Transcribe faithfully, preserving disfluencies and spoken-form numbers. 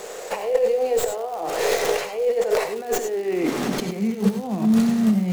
가위를 이용해서 가위에서 단맛을 이렇게 내려고 음.